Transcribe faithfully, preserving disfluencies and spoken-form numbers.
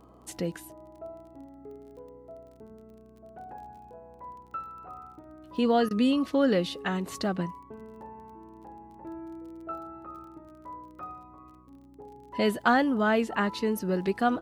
sticks. He was being foolish and stubborn. His unwise actions will become